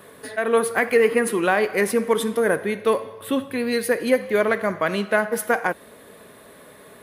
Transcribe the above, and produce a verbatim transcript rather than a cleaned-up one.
Carlos a que dejen su like, es cien por ciento gratuito, suscribirse y activar la campanita. Esta